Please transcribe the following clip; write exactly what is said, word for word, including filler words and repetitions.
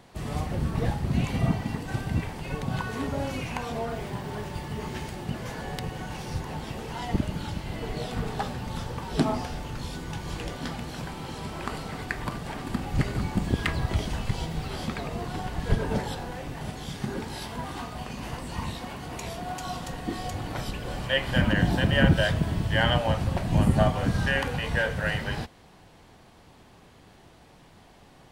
Nick's in there. Cindy on deck. Gianna one, one Pablo two, Nika three, Lisa.